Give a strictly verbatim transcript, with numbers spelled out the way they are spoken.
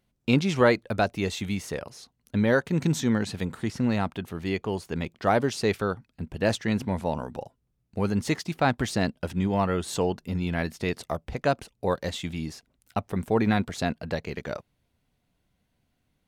Angie's right about the S U V sales. American consumers have increasingly opted for vehicles that make drivers safer and pedestrians more vulnerable. More than sixty-five percent of new autos sold in the United States are pickups or S U Vs, up from forty-nine percent a decade ago.